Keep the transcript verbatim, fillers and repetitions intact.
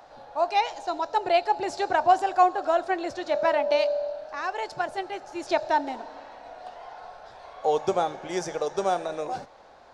Okay, so మొత్తం breakup list, proposal count, girl friend list చెప్పారంటే average percentage తీసి చెప్తాను నేను. వద్దు మ్యామ్ ప్లీజ్, ఇక్కడ వద్దు మ్యామ్ నన్ను.